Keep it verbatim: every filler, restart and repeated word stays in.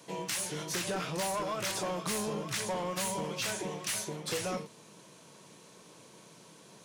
ز گهواره تا گوش بانو کردی تو لب